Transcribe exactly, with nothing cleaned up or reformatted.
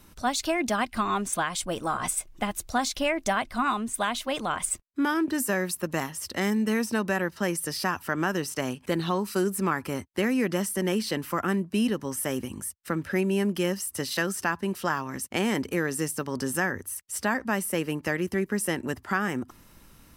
plushcare.com slash weight loss. That's plushcare.com slash weight loss. Mom deserves the best, and there's no better place to shop for Mother's Day than Whole Foods Market. They're your destination for unbeatable savings, from premium gifts to show-stopping flowers and irresistible desserts. Start by saving thirty-three percent with Prime